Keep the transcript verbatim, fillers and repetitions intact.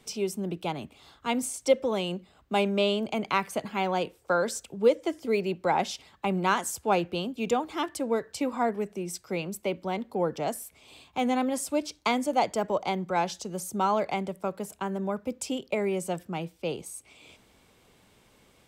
to use in the beginning. I'm stippling my main and accent highlight first with the three D brush. I'm not swiping. You don't have to work too hard with these creams. They blend gorgeous. And then I'm going to switch ends of that double end brush to the smaller end to focus on the more petite areas of my face.